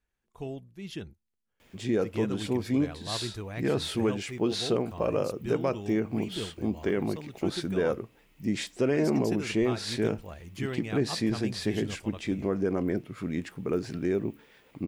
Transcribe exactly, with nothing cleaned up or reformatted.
dia a todos os ouvintes e à sua disposição para debatermos um tema que considero de extrema urgência e que precisa de ser rediscutido no ordenamento jurídico brasileiro